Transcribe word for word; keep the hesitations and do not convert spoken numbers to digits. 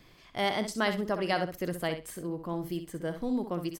Uh, antes de mais, muito obrigada por ter aceito o convite da Rumo, o convite